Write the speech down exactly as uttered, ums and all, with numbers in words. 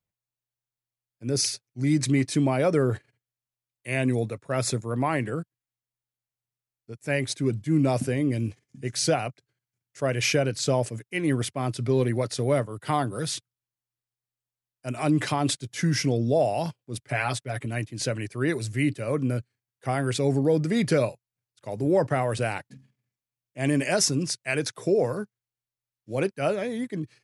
And this leads me to my other annual depressive reminder that thanks to a do nothing and accept, try to shed itself of any responsibility whatsoever, Congress, an unconstitutional law was passed back in nineteen seventy-three. It was vetoed, and the Congress overrode the veto. It's called the War Powers Act. And in essence, at its core, what it does, you can